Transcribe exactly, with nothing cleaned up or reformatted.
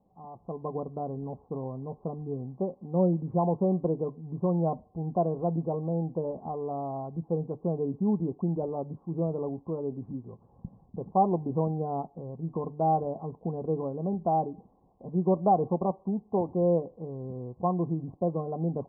a salvaguardare il nostro, il nostro ambiente. Noi diciamo sempre che bisogna puntare radicalmente alla differenziazione dei rifiuti e quindi alla diffusione della cultura del riciclo. Per farlo bisogna eh, ricordare alcune regole elementari e ricordare soprattutto che eh, quando si disperdono nell'ambiente